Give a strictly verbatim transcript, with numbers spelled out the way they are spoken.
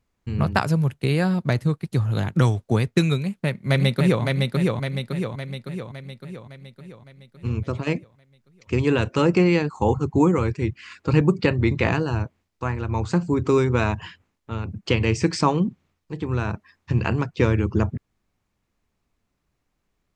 Nó Ừ. tạo ra một cái ờ, bài thơ cái kiểu là đầu cuối tương ứng ấy. Mày mày mày có hiểu không? Mày mày có hiểu? Mày mày có hiểu? Mày mày có hiểu? Mày mày có hiểu? Mày mày có hiểu? Mày mày có Ừ, hiểu? Mày tao mày có thấy hiểu? Mày mày có hiểu? kiểu như là tới cái khổ thơ cuối rồi thì tôi thấy bức tranh biển cả là toàn là màu sắc vui tươi và ờ, tràn đầy sức sống. Nói chung là hình ảnh mặt trời được lặp